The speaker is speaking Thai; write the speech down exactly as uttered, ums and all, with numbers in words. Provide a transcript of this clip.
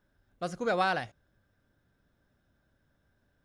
รอสักครู่แปลว่าอะไร